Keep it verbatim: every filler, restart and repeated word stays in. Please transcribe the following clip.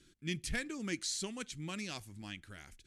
Nintendo makes so much money off of Minecraft.